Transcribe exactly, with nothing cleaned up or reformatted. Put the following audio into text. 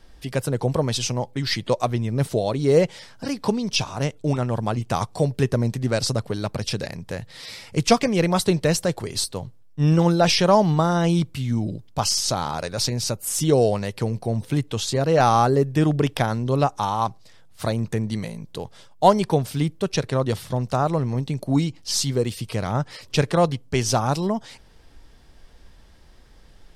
compromessi sono riuscito a venirne fuori e ricominciare una normalità completamente diversa da quella precedente. E ciò che mi è rimasto in testa è questo: non lascerò mai più passare la sensazione che un conflitto sia reale derubricandola a fraintendimento. Ogni conflitto cercherò di affrontarlo nel momento in cui si verificherà, cercherò di pesarlo